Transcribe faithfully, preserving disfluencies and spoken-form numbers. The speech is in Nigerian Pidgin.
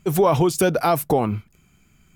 Cote d'Ivoire hosted AFCON.